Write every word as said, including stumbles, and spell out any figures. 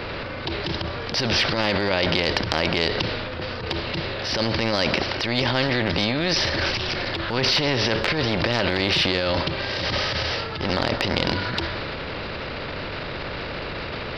subscriber I get, I get something like three hundred views, which is a pretty bad ratio, in my opinion.